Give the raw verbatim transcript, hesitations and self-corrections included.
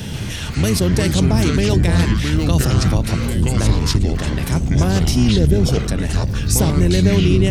ไม่สนใจคำใบ้ไม่ต้องการก็ฟังเฉพาะคำพูดได้เลยเช่นเดียวกันนะครับมาที่เลเวลหกกันนะครับศัพท์ในเลเวลนี้เนี่ย